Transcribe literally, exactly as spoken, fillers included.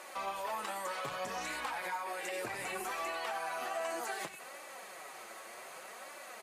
On the road, I got what they waiting for.